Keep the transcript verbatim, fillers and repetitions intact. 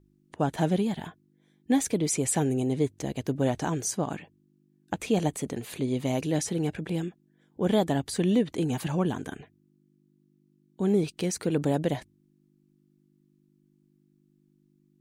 på att haverera? När ska du se sanningen i vitögat och börja ta ansvar? Att hela tiden fly iväg löser inga problem och räddar absolut inga förhållanden. Och Nike skulle börja berätta